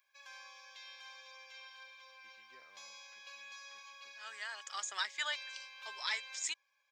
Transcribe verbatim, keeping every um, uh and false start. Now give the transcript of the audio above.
You can get around pretty, pretty quickly. Oh yeah, that's awesome. I feel like oh, I've seen